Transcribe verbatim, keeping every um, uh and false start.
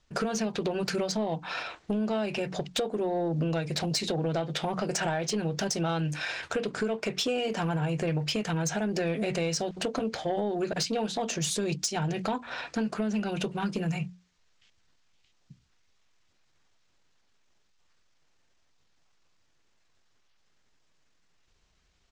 그런 생각도 너무 들어서 뭔가 이게 법적으로 뭔가 이게 정치적으로 나도 정확하게 잘 알지는 못하지만 그래도 그렇게 피해 당한 아이들, 뭐 피해 당한 사람들에 대해서 조금 더 우리가 신경을 써줄 수 있지 않을까? 난 그런 생각을 조금 하기는 해.